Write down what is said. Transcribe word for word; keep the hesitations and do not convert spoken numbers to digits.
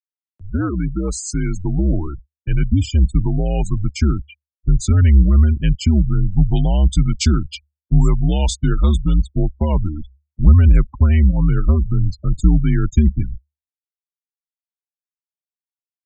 Verily thus says the Lord, in addition to the laws of the church, concerning women and children who belong to the church, who have lost their husbands or fathers, women have claim on their husbands until they are taken.